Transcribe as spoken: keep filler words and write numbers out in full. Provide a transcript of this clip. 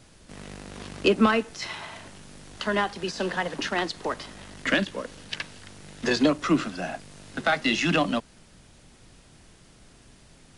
It might turn out to be some kind of a transport. Transport? There's no proof of that. The fact is, you don't know